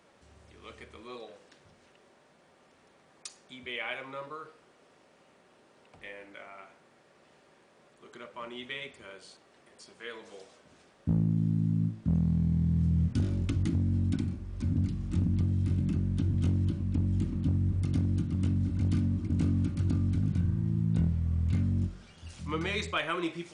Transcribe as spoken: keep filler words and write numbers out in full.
You look at the little eBay item number and uh, look it up on eBay because it's available. I'm amazed by how many people